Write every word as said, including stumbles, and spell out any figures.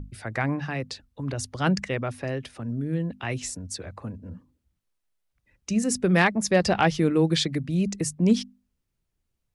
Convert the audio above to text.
die Vergangenheit, um das Brandgräberfeld von Mühlen-Eichsen zu erkunden. Dieses bemerkenswerte archäologische Gebiet ist nicht